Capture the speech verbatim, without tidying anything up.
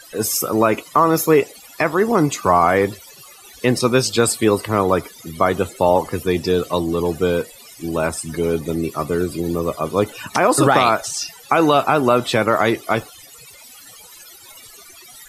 like, honestly, everyone tried. And so this just feels kind of like by default because they did a little bit less good than the others, even though the other, like, I also right. thought, I love, I love Cheddar. I, I,